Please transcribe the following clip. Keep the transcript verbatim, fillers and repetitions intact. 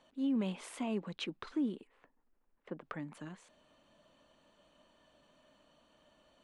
"You may say what you please," said the princess.